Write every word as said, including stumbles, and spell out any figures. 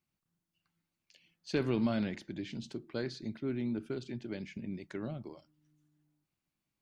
Several minor expeditions took place, including the first intervention in Nicaragua.